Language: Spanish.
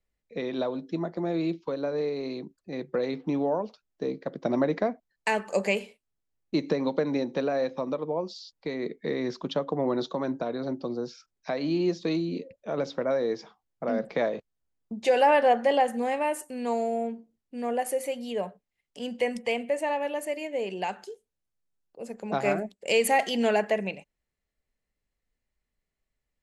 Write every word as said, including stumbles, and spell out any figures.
Eh, la última que me vi fue la de eh, Brave New World, de Capitán América. Ah, ok. Y tengo pendiente la de Thunderbolts, que he escuchado como buenos comentarios, entonces ahí estoy a la espera de esa, para ver qué hay. Yo la verdad de las nuevas no, no las he seguido. Intenté empezar a ver la serie de Lucky, o sea, como Ajá. que esa y no la terminé.